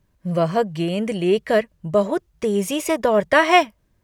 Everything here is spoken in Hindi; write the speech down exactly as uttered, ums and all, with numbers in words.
वह गेंद लेकर बहुत तेजी से दौड़ता है।